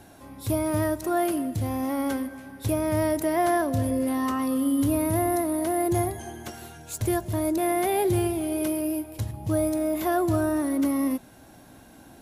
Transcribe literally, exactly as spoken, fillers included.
يا طيبة يا دوا العيانة اشتقنا لك والهوانا